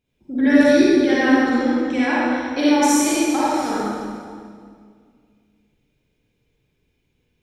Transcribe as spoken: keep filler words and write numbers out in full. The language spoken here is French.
Bleuvy, Gabardon, Gap, élancé, enfin.